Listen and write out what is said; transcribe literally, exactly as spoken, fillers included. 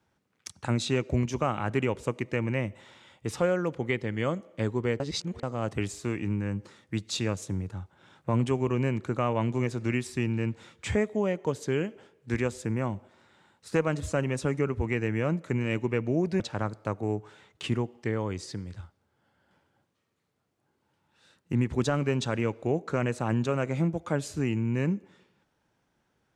당시에 공주가 아들이 없었기 때문에 서열로 보게 되면 애굽의 신자가 될 수 있는 위치였습니다. 왕족으로는 그가 왕궁에서 누릴 수 있는 최고의 것을 누렸으며 스데반 집사님의 설교를 보게 되면 그는 애굽의 모든 자랐다고 기록되어 있습니다. 이미 보장된 자리였고 그 안에서 안전하게 행복할 수 있는